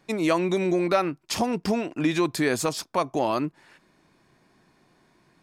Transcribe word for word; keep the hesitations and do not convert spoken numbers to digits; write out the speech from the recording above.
연금공단 청풍 리조트에서 숙박권,